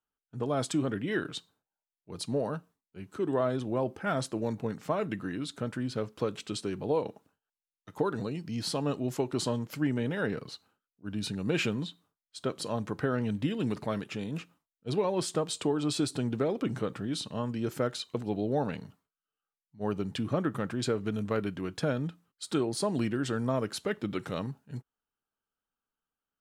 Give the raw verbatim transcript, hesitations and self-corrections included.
in the last two hundred years. What's more, they could rise well past the one point five degrees countries have pledged to stay below. Accordingly, the summit will focus on three main areas: reducing emissions, steps on preparing and dealing with climate change, as well as steps towards assisting developing countries on the effects of global warming. More than two hundred countries have been invited to attend. Still, some leaders are not expected to come,